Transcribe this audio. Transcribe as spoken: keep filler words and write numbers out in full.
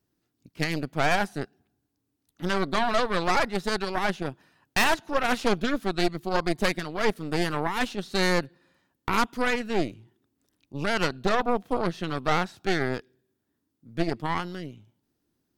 It came to pass that when they were going over, Elijah said to Elisha, ask what I shall do for thee before I be taken away from thee. And Elisha said, I pray thee, let a double portion of thy spirit be upon me.